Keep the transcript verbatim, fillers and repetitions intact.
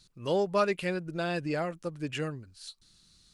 Nobody can deny the art of the Germans.